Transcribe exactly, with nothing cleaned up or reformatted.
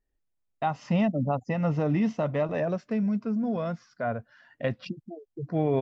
As cenas, as cenas ali, sabe, ela- elas têm muitas nuances, cara. É tipo, tipo